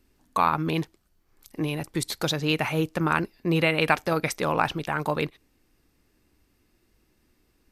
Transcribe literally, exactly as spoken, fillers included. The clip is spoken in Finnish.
tehokkaammin, niin että pystytkö sä siitä heittämään, niiden ei tarvitse oikeasti olla edes mitään kovin